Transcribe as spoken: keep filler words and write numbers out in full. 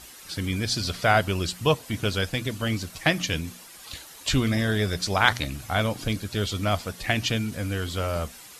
I mean, this is a fabulous book because I think it brings attention to an area that's lacking. I don't think that there's enough attention and there's a